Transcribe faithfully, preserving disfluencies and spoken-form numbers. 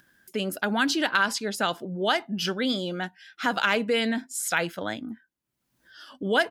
things, I want you to ask yourself, what dream have I been stifling? What